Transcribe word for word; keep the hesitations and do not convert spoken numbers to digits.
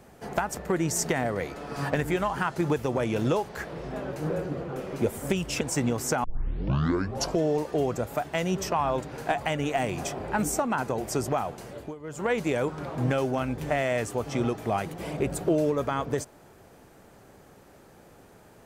That's pretty scary. And if you're not happy with the way you look, your features in yourself, tall order for any child at any age, and some adults as well. Whereas radio, no one cares what you look like. It's all about this.